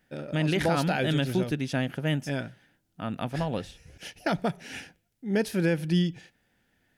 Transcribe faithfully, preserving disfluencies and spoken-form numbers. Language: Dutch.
Uh, mijn lichaam en mijn voeten die zijn gewend ja. aan, aan van alles. Ja, maar Medvedev die